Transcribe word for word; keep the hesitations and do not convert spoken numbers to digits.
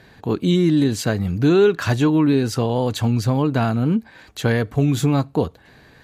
그 이일일사 님, 늘 가족을 위해서 정성을 다하는 저의 봉숭아꽃.